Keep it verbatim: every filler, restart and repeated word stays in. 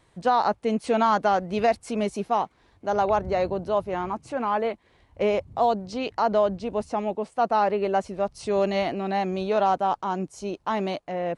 già attenzionata diversi mesi fa dalla Guardia Ecozoofica Nazionale, e oggi ad oggi possiamo constatare che la situazione non è migliorata, anzi ahimè eh,